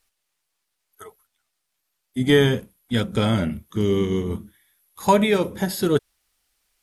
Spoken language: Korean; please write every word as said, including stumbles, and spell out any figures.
그렇군요. 이게 약간 그 커리어 패스로